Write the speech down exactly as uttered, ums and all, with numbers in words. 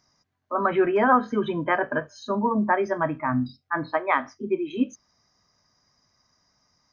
La majoria dels seus intèrprets són voluntaris americans, ensenyats i dirigits